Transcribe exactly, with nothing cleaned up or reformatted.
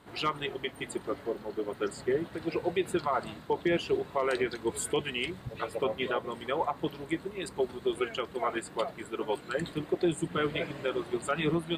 żadnej obietnicy Platformy Obywatelskiej, tego, że obiecywali po pierwsze uchwalenie tego w sto dni, a sto dni dawno minęło, a po drugie to nie jest powrót do zryczałtowanej składki zdrowotnej, tylko to jest zupełnie inne rozwiązanie, rozwiązanie